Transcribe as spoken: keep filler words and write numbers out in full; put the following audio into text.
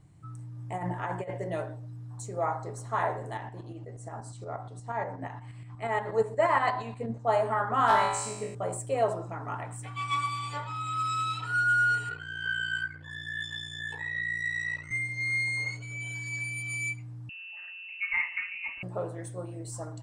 and I get the note two octaves higher than that, the E that sounds two octaves higher than that. And with that, you can play harmonics, you can play scales with harmonics. Composers will use sometimes.